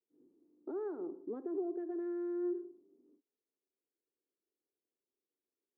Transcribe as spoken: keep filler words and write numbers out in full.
ああ、また放課かな。